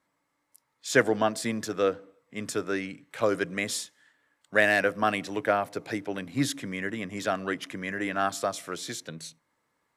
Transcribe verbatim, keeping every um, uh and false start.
several months into the into the COVID mess, ran out of money to look after people in his community, in his unreached community, and asked us for assistance.